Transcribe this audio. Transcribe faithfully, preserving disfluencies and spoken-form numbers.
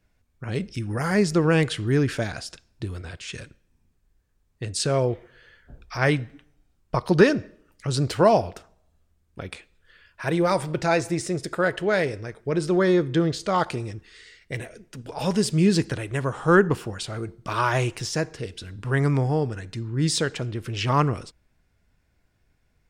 right? You rise the ranks really fast doing that shit. And so I buckled in. I was enthralled. Like, how do you alphabetize these things the correct way? And like, what is the way of doing stalking? And and all this music that I'd never heard before. So I would buy cassette tapes and I'd bring them home and I'd do research on different genres.